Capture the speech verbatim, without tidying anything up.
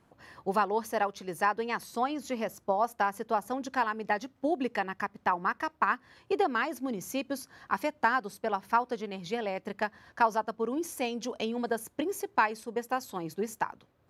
O valor será utilizado em ações de resposta à situação de calamidade pública na capital Macapá e demais municípios afetados pela falta de energia elétrica causada por um incêndio em uma das principais subestações do estado.